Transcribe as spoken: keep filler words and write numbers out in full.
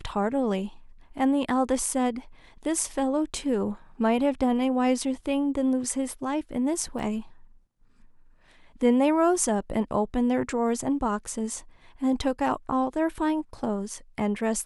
heartily. And the eldest said, "This fellow, too, might have done a wiser thing than lose his life in this way." Then they rose up and opened their drawers and boxes, and took out all their fine clothes, and dressed